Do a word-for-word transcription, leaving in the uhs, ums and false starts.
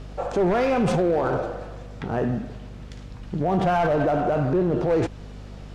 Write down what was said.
It's a ram's horn. I, one time I, I've been to a place